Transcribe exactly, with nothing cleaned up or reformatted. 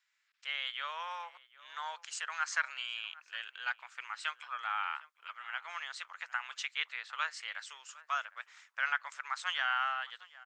que ellos no quisieron hacer ni la confirmación, claro, la, la primera comunión sí, porque estaban muy chiquitos y eso lo decía, era su, sus padres, pues, pero en la confirmación ya, ya